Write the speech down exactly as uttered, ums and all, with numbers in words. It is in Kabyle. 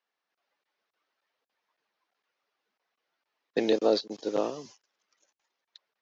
Tenniḍ-asent daɣen?